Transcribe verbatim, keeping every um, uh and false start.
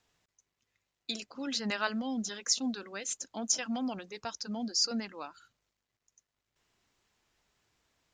Il coule généralement en direction de l'ouest entièrement dans le département de Saône-et-Loire.